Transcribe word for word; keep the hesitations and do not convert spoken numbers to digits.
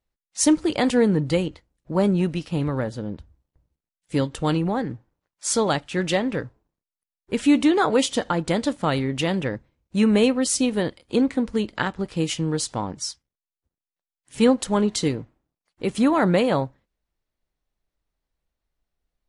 Simply enter in the date when you became a resident. Field twenty-one. Select your gender. If you do not wish to identify your gender, you may receive an incomplete application response. Field twenty-two. If you are male,